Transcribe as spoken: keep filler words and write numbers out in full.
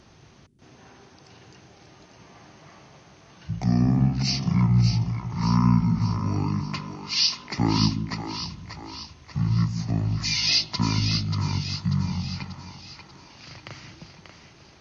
Girls in red, white, striped uniforms standing in a field.